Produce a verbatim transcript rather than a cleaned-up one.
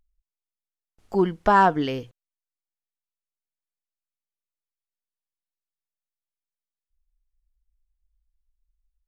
culpable,